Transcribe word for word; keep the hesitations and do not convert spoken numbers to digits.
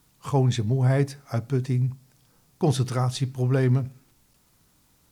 chronische moeheid, uitputting, concentratieproblemen.